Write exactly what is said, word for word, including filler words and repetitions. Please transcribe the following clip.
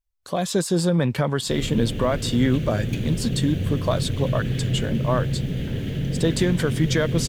Classicism in Conversation is brought to you by the Institute for Classical Architecture and Art. Stay tuned for future episodes.